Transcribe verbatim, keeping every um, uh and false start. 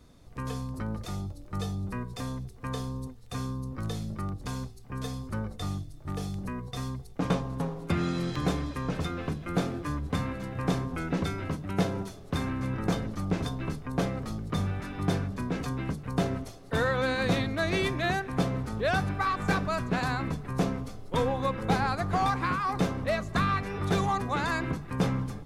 Over by the courthouse, they're starting to unwind.